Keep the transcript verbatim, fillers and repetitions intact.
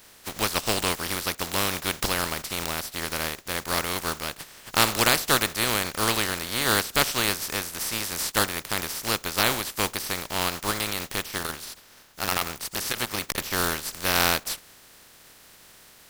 was a holdover. He was like the lone good player on my team last year that I that I brought over. But um, what I started doing earlier in the year, especially as, as the season started to kind of slip, is I was focusing on bringing in pitchers, um, specifically pitchers that